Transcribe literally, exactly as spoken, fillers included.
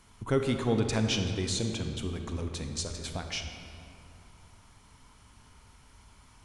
Ukoki called attention to these symptoms with a gloating satisfaction.